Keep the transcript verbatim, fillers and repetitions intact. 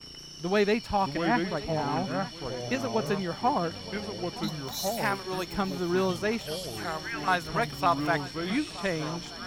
The way they talk the and act right now right isn't now. what's in your heart. Isn't what's in your heart. You haven't really come to the realization, you know, realize and reconcile the fact that you've changed